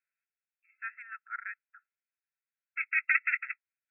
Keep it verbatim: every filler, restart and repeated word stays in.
Estás en lo correcto.